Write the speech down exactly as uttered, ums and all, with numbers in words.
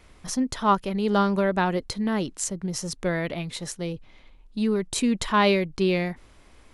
"We mustn't talk any longer about it tonight," said Missus Bird anxiously. "You are too tired, dear."